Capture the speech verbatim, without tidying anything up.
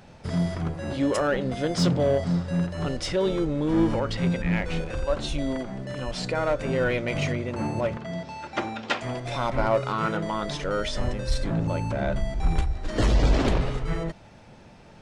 you are invincible until you move or take an action. It lets you, you know, scout out the area, make sure you didn't, like, pop out on a monster or something stupid like that.